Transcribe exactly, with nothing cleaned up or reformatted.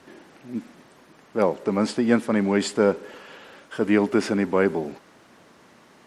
Wel, ten minste een van die mooiste gedeeltes in die Bybel.